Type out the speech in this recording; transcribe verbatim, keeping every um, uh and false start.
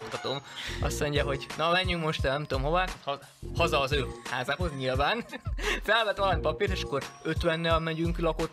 mutatom. Azt mondja, hogy na menjünk most, nem tudom hová, ha, haza az ő házához nyilván. Felvett valami papírt, és akkor ötvennel megyünk lakott